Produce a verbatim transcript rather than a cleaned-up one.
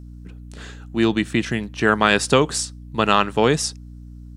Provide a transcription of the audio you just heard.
We will be featuring Jeremiah Stokes, Manon Voice,